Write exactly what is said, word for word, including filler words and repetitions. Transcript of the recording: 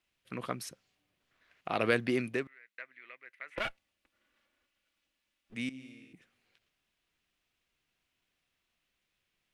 ألفين وخمسة. عربية البي ام دبليو دبليو الابيض فازرق دي